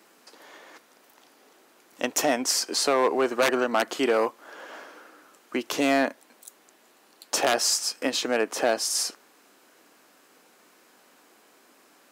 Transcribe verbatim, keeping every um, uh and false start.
intense. So with regular Mockito, we can't test instrumented tests